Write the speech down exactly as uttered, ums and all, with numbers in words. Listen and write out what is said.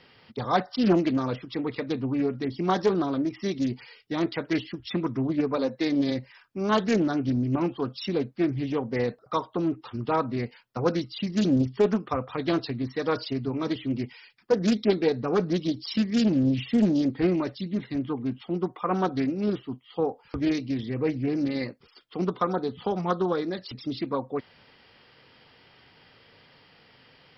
야치 용기 나라 숙침부 챕터 두고요 때 히마절 나라 믹스기 양 챕터 숙침부 두고요 발라 때네 나디 난기 미망소 치레 템 해적배 각동 탐자데 다와디 치지 니서도 발 발견 책이 세다 제도 나디 슝기 그 니템베 다와디기 치지 니슈님 배마 치지 현족의 총도 파라마데 니수 초 그게 제바 예메 총도 파라마데 초 마도와이나 치침시 받고